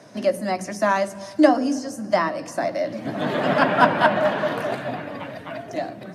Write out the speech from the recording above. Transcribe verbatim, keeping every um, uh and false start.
to get some exercise. No, he's just that excited. Yeah.